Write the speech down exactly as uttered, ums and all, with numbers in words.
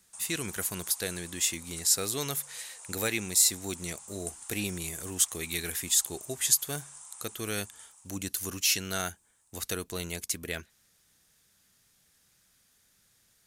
У микрофона постоянно ведущий Евгений Сазонов. Говорим мы сегодня о премии Русского географического общества, которая будет вручена во второй половине октября.